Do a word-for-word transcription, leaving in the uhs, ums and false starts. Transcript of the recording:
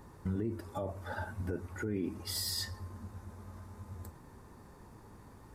lit up the trees.